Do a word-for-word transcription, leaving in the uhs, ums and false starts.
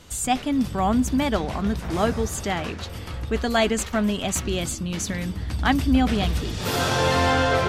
second bronze medal on the global stage. With the latest from the S B S newsroom, I'm Camille Bianchi.